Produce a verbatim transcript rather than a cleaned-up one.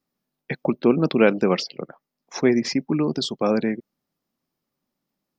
Escultor natural de Barcelona, fue discípulo de su padre.